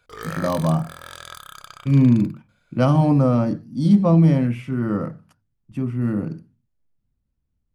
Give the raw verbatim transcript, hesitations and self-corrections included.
知道吧？嗯，然后呢，一方面是就是